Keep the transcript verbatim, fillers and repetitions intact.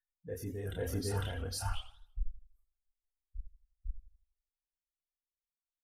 decides regresar. regresar.